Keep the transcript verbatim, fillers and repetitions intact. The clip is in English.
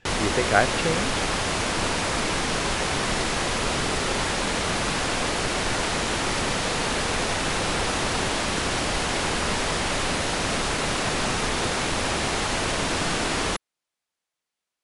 Do you think I've changed?